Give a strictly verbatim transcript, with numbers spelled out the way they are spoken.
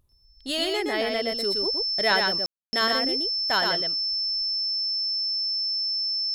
ఏణ నయనల చూపు రాగం నారణి తాళం।